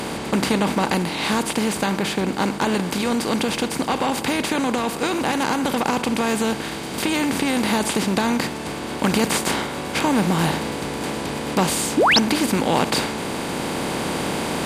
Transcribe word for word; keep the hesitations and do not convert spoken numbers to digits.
Und hier nochmal ein herzliches Dankeschön an alle, die uns unterstützen, ob auf Patreon oder auf irgendeine andere Art und Weise. Vielen, vielen herzlichen Dank. Und jetzt schauen wir mal, was an diesem Ort